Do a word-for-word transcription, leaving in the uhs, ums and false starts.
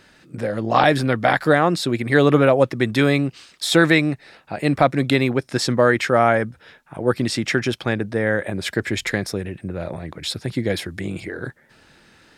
their lives and their backgrounds, so we can hear a little bit about what they've been doing, serving uh, in Papua New Guinea with the Simbari tribe, uh, working to see churches planted there and the scriptures translated into that language. So thank you guys for being here.